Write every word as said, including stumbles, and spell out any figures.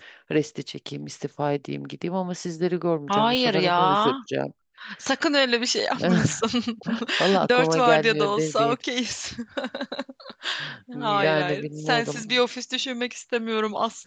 Resti çekeyim, istifa edeyim, gideyim ama sizleri görmeyeceğim. Bu Hayır sefer hep onu ya. söyleyeceğim. Sakın öyle bir şey yapmasın. Vallahi Dört aklıma vardiyada gelmiyor olsa değil. okeyiz. Hayır Yani hayır. bilmiyorum. Sensiz bir ofis düşünmek istemiyorum asla.